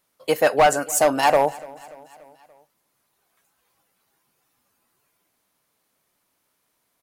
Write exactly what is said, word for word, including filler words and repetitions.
if it wasn't so metal.